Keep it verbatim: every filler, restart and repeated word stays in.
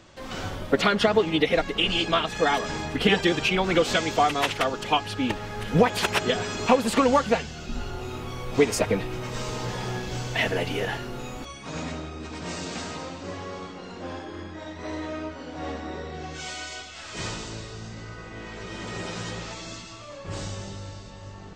For time travel, you need to hit up to eighty-eight miles per hour. We can't do it. The Cheetah only goes seventy-five miles per hour top speed. What? Yeah. How is this going to work then? Wait a second. I have an idea.